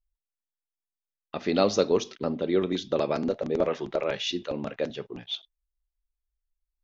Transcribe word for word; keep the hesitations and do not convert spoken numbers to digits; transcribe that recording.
A finals d'agost, l'anterior disc de la banda també va resultar reeixit al mercat japonès.